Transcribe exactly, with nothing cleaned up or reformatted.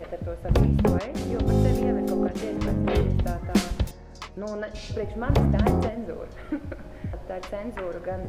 Ar to sasīsto ēst, jo par sevi iever kaut kā tieši pēc tā tā, nu, priekš manis tā ir cenzūra. Tā ir cenzūra gan